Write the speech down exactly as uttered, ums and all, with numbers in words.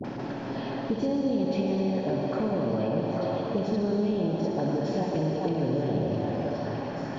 Within the interior of Cornwall is the remains of the second inner ring.